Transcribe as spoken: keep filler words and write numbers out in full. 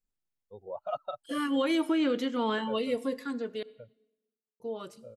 都过。哎，我也会有这种哎，我也会看着别人过，